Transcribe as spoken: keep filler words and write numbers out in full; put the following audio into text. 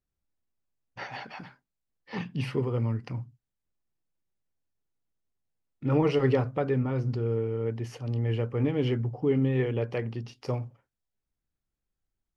Il faut vraiment le temps. Non, moi je regarde pas des masses de dessins animés japonais, mais j'ai beaucoup aimé, heu, l'Attaque des Titans.